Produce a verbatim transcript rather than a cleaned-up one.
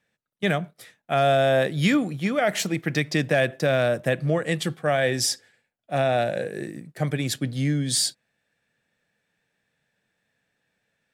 you know, uh, you you actually predicted that uh, that more enterprise uh, companies would use